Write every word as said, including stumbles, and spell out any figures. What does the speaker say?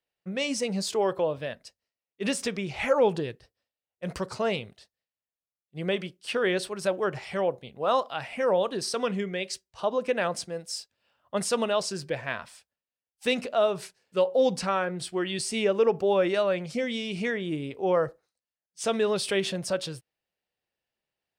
Amazing historical event. It is to be heralded and proclaimed. And you may be curious, what does that word herald mean? Well, a herald is someone who makes public announcements on someone else's behalf. Think of the old times where you see a little boy yelling, "Hear ye, hear ye," or some illustration such as